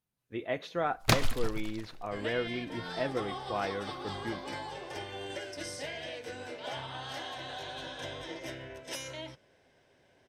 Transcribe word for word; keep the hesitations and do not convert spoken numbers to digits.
The extra enquiries are rarely if ever required for duty.